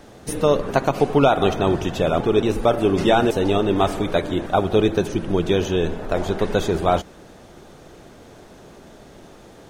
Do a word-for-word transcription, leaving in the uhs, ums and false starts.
Jest to taka popularność nauczyciela, który jest bardzo lubiany, ceniony, ma swój taki autorytet wśród młodzieży, także to też jest ważne.